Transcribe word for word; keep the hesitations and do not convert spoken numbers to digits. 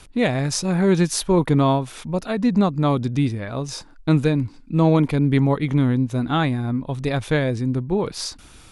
Yes, I heard it spoken of, but I did not know the details. And then, no one can be more ignorant than I am of the affairs in the Bourse.